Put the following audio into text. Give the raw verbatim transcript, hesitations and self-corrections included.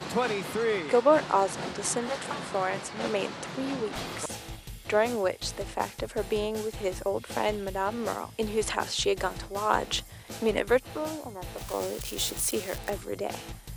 twenty-three. Gilbert Osmond descended from Florence and remained three weeks, during which the fact of her being with his old friend Madame Merle, in whose house she had gone to lodge, made it virtually inevitable that he should see her every day.